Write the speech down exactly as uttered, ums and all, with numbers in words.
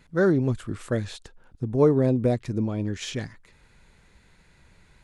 Very much refreshed, the boy ran back to the miner's shack.